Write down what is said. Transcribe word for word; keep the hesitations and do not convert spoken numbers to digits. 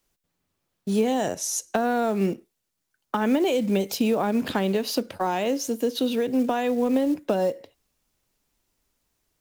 Yes. Um, I'm gonna admit to you, I'm kind of surprised that this was written by a woman, but